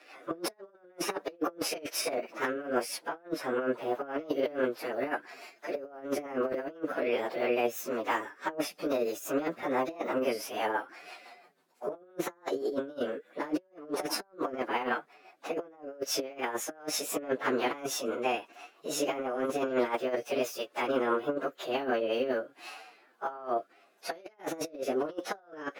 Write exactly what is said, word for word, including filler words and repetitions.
문자번호는 샵 일공칠칠, 단문 오십 원, 장문 백 원의 유료 문자고요. 그리고 언제나 무료인 콜라도 열려있습니다. 하고 싶은 얘기 있으면 편하게 남겨주세요. 공사이이 님, 라디오에 문자 처음 보내봐요. 퇴근하고 집에 와서 씻으면 밤 열한 시인데 이 시간에 원재님 라디오를 들을 수 있다니 너무 행복해요. 유유. 어, 저희가 사실 이제 모니터가